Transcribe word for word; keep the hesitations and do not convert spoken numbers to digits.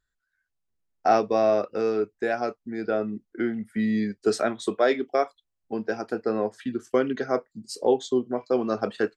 Aber äh, der hat mir dann irgendwie das einfach so beigebracht und der hat halt dann auch viele Freunde gehabt, die das auch so gemacht haben und dann habe ich halt